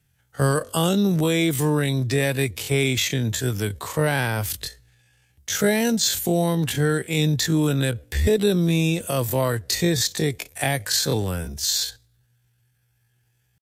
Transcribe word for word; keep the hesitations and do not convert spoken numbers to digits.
Her unwavering dedication to the craft transformed her into an epitome of artistic excellence.